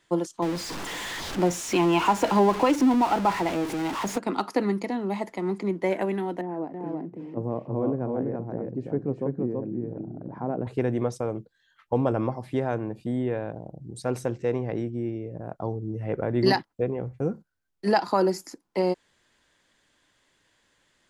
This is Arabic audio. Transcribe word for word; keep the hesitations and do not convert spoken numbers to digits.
خالص، خالص. بس يعني حاسة هو كويس إن هُم أربع حلقات، يعني حاسة كان أكتر من كده إن الواحد كان ممكن يتضايق أوي إن هو ضيّع وقت يعني. طب ه هاقول لِك على حاجة، أنتِ ما عندكيش فكرة طَب ال الحلقة الأخيرة دي مثلًا هُم لمّحوا فيها إن في مسلسل تاني هييجي أو إن هيبقى ليه جزء لأ. تاني أو كده؟ لأ خالص. آآ